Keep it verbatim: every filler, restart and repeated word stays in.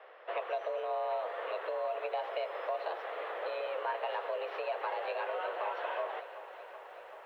Por ejemplo, tú no, no tú olvidaste cosas y marcan la policía para llegar a un pasaporte.